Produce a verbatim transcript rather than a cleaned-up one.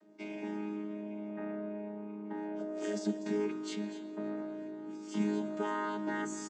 There's a picture with you by my side.